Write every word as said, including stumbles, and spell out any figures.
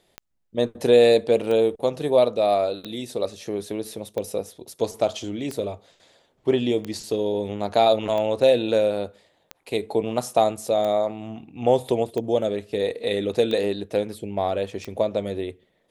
Mentre per quanto riguarda l'isola, se, ci- se volessimo sposta- spostarci sull'isola, pure lì ho visto una ca- una- un hotel eh, che con una stanza mm, molto molto buona perché è- l'hotel è letteralmente sul mare, cioè cinquanta metri.